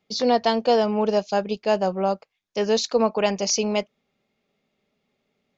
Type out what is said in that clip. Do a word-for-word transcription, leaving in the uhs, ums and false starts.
És una tanca de mur de fàbrica de bloc de dos coma quaranta-cinc metres